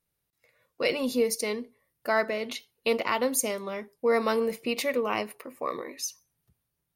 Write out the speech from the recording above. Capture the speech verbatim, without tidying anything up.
Whitney Houston, Garbage, and Adam Sandler were among the featured live performers.